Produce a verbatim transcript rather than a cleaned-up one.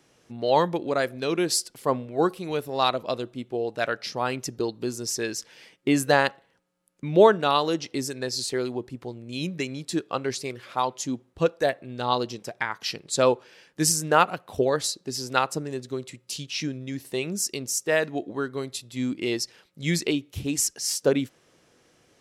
more, but what I've noticed from working with a lot of other people that are trying to build businesses is that more knowledge isn't necessarily what people need. They need to understand how to put that knowledge into action. So this is not a course. This is not something that's going to teach you new things. Instead, what we're going to do is use a case study.